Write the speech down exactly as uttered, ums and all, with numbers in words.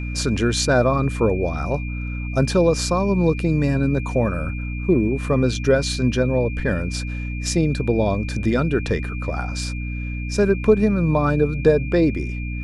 Passengers sat on for a while, until a solemn-looking man in the corner, who, from his dress and general appearance, seemed to belong to the undertaker class, said it put him in mind of a dead baby,